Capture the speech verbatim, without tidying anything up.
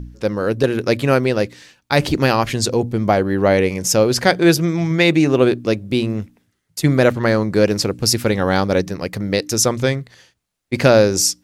them or like, you know what I mean? Like I keep my options open by rewriting. And so it was kind of, it was maybe a little bit like being too meta for my own good and sort of pussyfooting around that I didn't like commit to something because